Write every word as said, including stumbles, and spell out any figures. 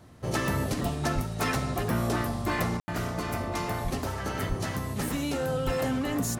Violin and